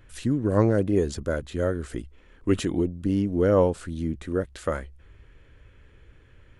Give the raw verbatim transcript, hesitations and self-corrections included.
few wrong ideas about geography, which it would be well for you to rectify.